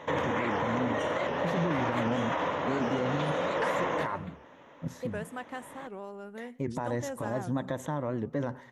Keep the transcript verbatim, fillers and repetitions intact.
Assim. E parece uma caçarola, né? E parece quase uma caçarola, pesado.